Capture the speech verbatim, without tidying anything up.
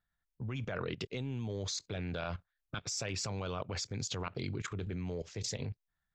reburied in more splendour at, say, somewhere like Westminster Abbey, which would have been more fitting.